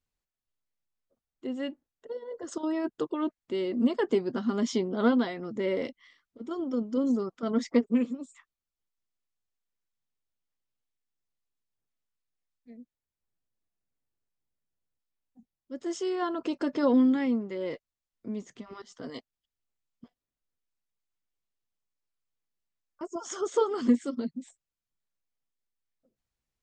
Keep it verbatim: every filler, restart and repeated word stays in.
で、絶対なんかそういうところってネガティブな話にならないので、どんどんどんどん楽しくなるんですよ。うん。私、あの、きっかけはオンラインで見つけましたね。あ、そうそうそうなんです、そうなんです。